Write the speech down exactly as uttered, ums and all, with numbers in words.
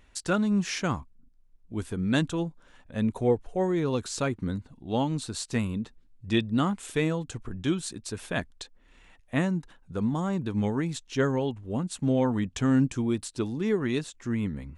Stunning shock, with a mental and corporeal excitement long sustained, did not fail to produce its effect, and the mind of Maurice Gerald once more returned to its delirious dreaming.